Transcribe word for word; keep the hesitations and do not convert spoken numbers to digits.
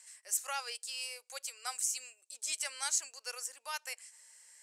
справи, які потім нам всім і дітям нашим буде розгрібати.